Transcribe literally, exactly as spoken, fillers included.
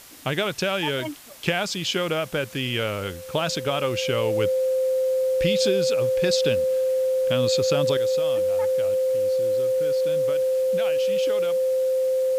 I got to tell you, Cassie showed up at the uh, Classic Auto Show with Pieces of Piston. Kind of sounds like a song. I've got pieces of piston, but no, she showed up